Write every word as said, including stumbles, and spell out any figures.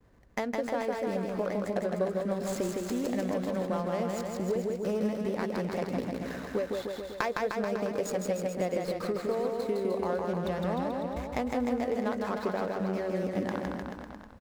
Emphasize the importance of emotional safety and emotional wellness within the acting technique, which I personally think is something that is crucial to art in general and something that is not talked about nearly enough.